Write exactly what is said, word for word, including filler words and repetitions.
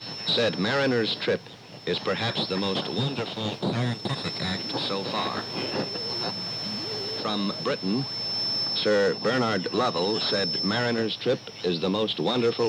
said Mariner's trip is perhaps the most wonderful scientific act so far. From Britain, Sir Bernard Lovell said Mariner's trip is the most wonderful